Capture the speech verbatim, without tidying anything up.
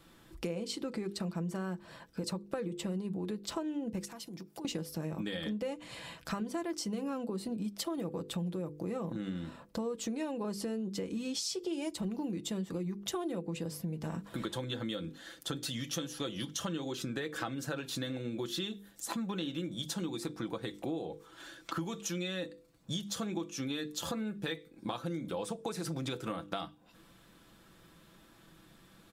개 시도교육청 감사 그 적발 유치원이 모두 천백사십육 곳이었어요. 네. 근데 감사를 진행한 곳은 이천여 곳 정도였고요. 음. 더 중요한 것은 이제 이 시기에 전국 유치원 수가 육천여 곳이었습니다. 그러니까 정리하면 전체 유치원 수가 육천여 곳인데 감사를 진행한 곳이 삼분의 일인 이천여 곳에 불과했고 그곳 중에 이천 곳 중에 천백사십육 곳에서 문제가 드러났다.